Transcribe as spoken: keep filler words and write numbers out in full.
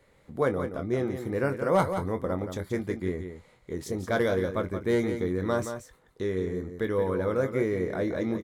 Bueno, bueno también, también generar trabajo, trabajo, ¿no? Para, para mucha gente que, que se encarga de la parte técnica y demás. Eh, pero la verdad que hay, hay